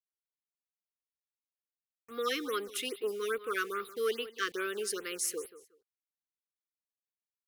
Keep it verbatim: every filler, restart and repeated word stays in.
মই মন্ত্ৰী ওঙৰ পৰামৰ্শৱলীক আদৰণি জনাইছো।